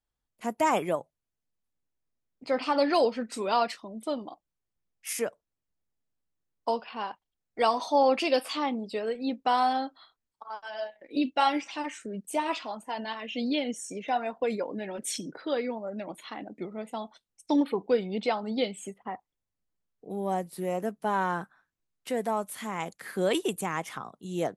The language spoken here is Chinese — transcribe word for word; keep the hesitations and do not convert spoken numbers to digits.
它带肉。就是它的肉是主要成分吗？是。OK， 然后这个菜你觉得一般，呃，一般它属于家常菜呢，还是宴席上面会有那种请客用的那种菜呢？比如说像松鼠桂鱼这样的宴席菜。我觉得吧，这道菜可以家常，也